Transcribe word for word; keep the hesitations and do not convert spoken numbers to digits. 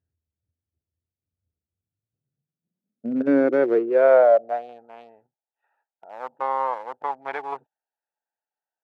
अरे भैया, नहीं नहीं, वो तो वो तो मेरे को